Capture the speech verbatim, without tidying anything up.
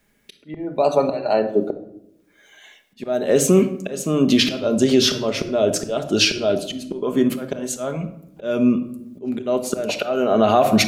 Was waren deine Eindrücke? Ich war in Essen. Essen, die Stadt an sich ist schon mal schöner als gedacht. Das ist schöner als Duisburg auf jeden Fall, kann ich sagen. Ähm, um genau zu sein, Stadion an der Hafenstraße.